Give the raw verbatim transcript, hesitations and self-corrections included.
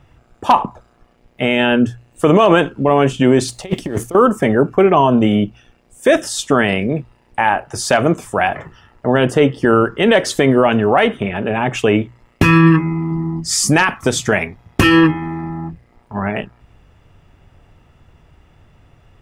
pop. And for the moment, what I want you to do is take your third finger, put it on the fifth string at the seventh fret, and we're going to take your index finger on your right hand and actually snap the string. All right.